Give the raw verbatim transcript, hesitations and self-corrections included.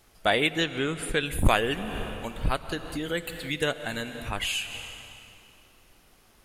Beide Würfel fallen und hatte direkt wieder einen Pasch.